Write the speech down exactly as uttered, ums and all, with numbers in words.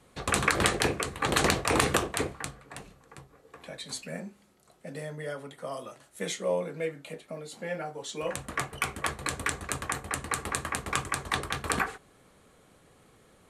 Touch and spin. And then we have what they call a fish roll, and maybe catch it on the spin. I'll go slow.